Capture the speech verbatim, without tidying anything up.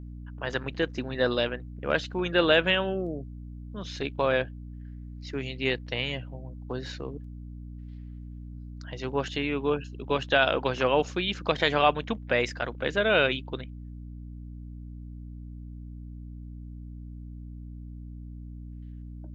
Mas é muito antigo o Windows Eleven. Eu acho que o Windows Eleven é o... Não sei qual é. Se hoje em dia tem alguma coisa sobre. Mas eu gostei, eu gosto, eu gosto, da, eu gosto de jogar o FIFA, gostei de jogar muito o PES, cara. O PES era ícone.